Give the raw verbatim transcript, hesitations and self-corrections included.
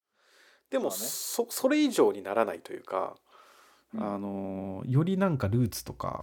でも そ, それ以上にならないというか、うん、あのよりなんかルーツとか